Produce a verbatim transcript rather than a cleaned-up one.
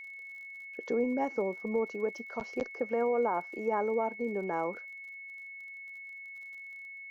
Rydw i'n meddwl fy mod i wedi colli'r cyfle olaf i alw arnyn nhw nawr.